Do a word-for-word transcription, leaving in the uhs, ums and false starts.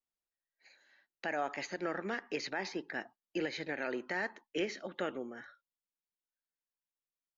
Però aquesta norma és bàsica i la Generalitat és autònoma.